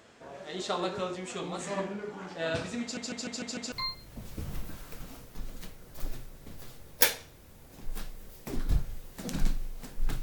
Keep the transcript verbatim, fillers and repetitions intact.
Yani inşallah kalıcı bir şey olmaz. Ee, bizim için çı çı çı çı çı.